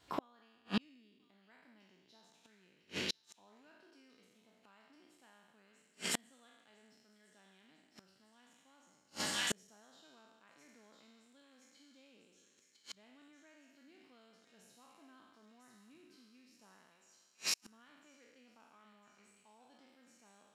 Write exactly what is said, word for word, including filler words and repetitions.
quality you and recommended just for you. All you have to do is take a five-minute style quiz and select items from your dynamic, personalized closet. The styles show up at your door in as little as two days. Then when you're ready for new clothes, just swap them out for more new-to-you styles. My favorite thing about Armoire is all the different styles